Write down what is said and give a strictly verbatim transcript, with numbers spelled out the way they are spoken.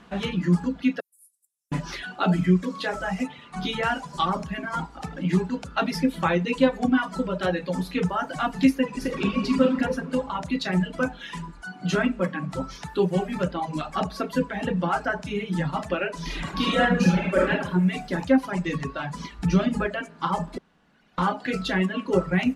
ये यूट्यूब की अब YouTube चाहता है कि यार आप है ना YouTube, अब इसके फायदे क्या वो मैं आपको बता देता हूँ, उसके बाद आप किस तरीके से एलिजिबल कर सकते हो आपके चैनल पर ज्वाइन बटन को, तो वो भी बताऊंगा। अब सबसे पहले बात आती है यहाँ पर कि यार ज्वाइन बटन हमें क्या क्या फायदे देता है। ज्वाइन बटन आप आपके चैनल को रैंक